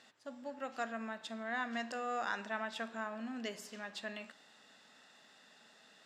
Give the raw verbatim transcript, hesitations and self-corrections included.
सब प्रकार माछ मिले। आमे तो आंध्रा माछ खाऊनु, देसी माछ नहीं।